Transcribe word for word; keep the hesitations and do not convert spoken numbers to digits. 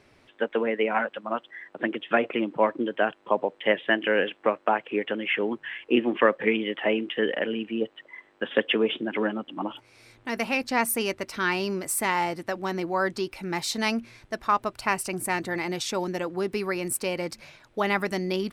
that the way they are at the minute. I think it's vitally important that that pop-up test centre is brought back here to Inishowen, even for a period of time, to alleviate the situation that we're in at the minute. Now, the H S E at the time said that when they were decommissioning the pop-up testing centre in Inishowen, that it would be reinstated whenever the need